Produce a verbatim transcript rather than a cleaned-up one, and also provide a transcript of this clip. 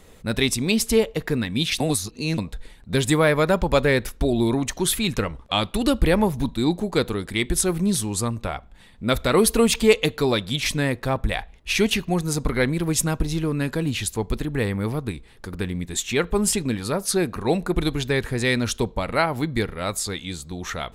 На третьем месте экономичный Озинт. Дождевая вода попадает в полую ручку с фильтром, а оттуда прямо в бутылку, которая крепится внизу зонта. На второй строчке экологичная капля. Счетчик можно запрограммировать на определенное количество потребляемой воды. Когда лимит исчерпан, сигнализация громко предупреждает хозяина, что пора выбираться из душа.